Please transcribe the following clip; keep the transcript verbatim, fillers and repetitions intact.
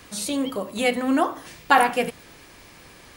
cinco y en uno para que